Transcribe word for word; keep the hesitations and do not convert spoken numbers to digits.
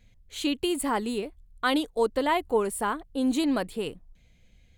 शिटी झालीय आणि ओतलाय कोळसा इंजिनमध्ये.